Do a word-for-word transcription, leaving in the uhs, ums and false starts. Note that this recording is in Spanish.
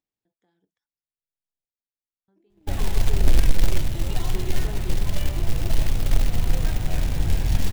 la tarta. Más bien, creo que